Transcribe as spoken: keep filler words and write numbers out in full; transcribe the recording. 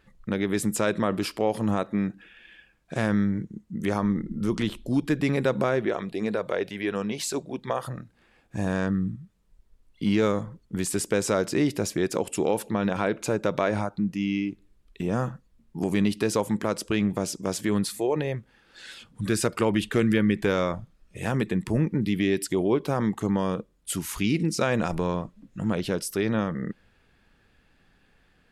einer gewissen Zeit mal besprochen hatten. Ähm, wir haben wirklich gute Dinge dabei, wir haben Dinge dabei, die wir noch nicht so gut machen. Ähm, ihr wisst es besser als ich, dass wir jetzt auch zu oft mal eine Halbzeit dabei hatten, die, ja, wo wir nicht das auf den Platz bringen, was, was wir uns vornehmen. Und deshalb, glaube ich, können wir mit der, ja, mit den Punkten, die wir jetzt geholt haben, können wir zufrieden sein. Aber nochmal, ich als Trainer,